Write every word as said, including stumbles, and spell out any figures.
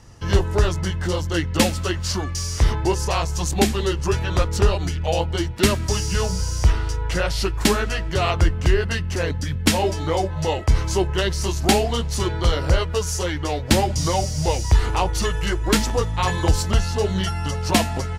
Your friends because they don't stay true. Besides the smoking and drinking, now tell me, are they there for you? Cash or credit, gotta get it, can't be poor no more. So gangsters rolling to the heavens, say don't roll no more. Out to get rich, but I'm no snitch, no need to drop a